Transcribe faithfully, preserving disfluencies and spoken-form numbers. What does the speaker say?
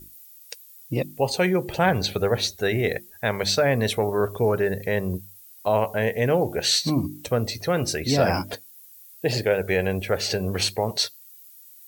Yep. What are your plans for the rest of the year? And we're saying this while we're recording in uh, in August mm. twenty twenty. Yeah. So this is going to be an interesting response.